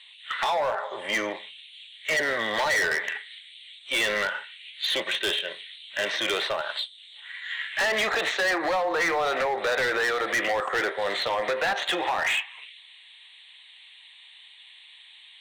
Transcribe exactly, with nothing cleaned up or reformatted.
our view enmired in superstition and pseudoscience. And you could say, well, they ought to know better, they ought to be more critical and so on, but that's too harsh.